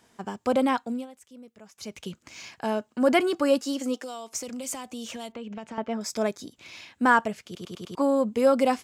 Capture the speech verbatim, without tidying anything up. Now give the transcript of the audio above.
podaná uměleckými prostředky. Moderní pojetí vzniklo v sedmdesátých letech dvacátého století. Má prvky biografie,